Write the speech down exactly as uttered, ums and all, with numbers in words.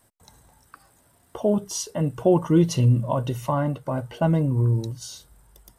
Ports and port routing are defined by plumbing rules.